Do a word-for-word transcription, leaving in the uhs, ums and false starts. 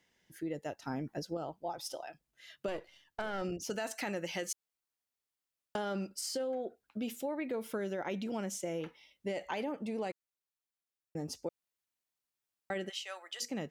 food at that time as well. Well, I still am. But um, so that's kind of the head. Um, so before we go further, I do want to say that I don't do like and then spoil part of the show. We're just going to